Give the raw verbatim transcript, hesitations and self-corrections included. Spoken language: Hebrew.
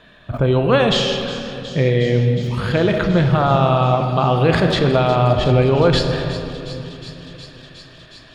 אתה יורש, חלק מהמערכת של היורש